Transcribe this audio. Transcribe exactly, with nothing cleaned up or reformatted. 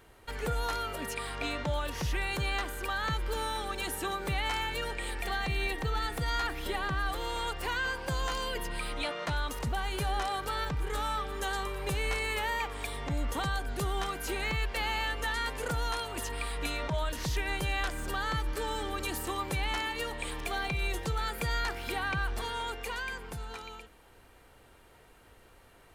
И больше не смогу, не сумею, в твоих глазах я утонуть. Я там в твоем огромном мире упаду тебе на грудь. И больше не смогу, не сумею, в твоих глазах я утонуть.